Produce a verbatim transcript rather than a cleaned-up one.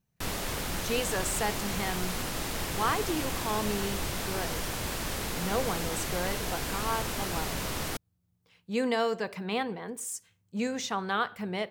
Jesus said to him, "Why do you call me good? No one is good but God alone. You know the commandments. You shall not commit